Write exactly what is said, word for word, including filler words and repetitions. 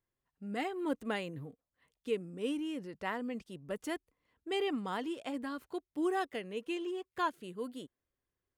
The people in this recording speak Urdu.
میں مطمئن ہوں کہ میری ریٹائرمنٹ کی بچت میرے مالی اہداف کو پورا کرنے کے لیے کافی ہوگی۔